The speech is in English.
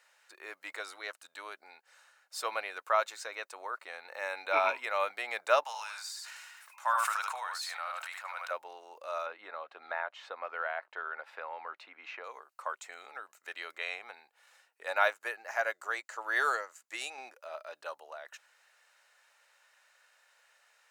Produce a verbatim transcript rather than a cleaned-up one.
because we have to do it in so many of the projects I get to work in. And, uh, mm-hmm. you know, and being a double is par for the course, you know, to become a double, uh, you know, to match some other actor in a film or T V show or cartoon or video game. And, and I've been had a great career of being a, a double, actually.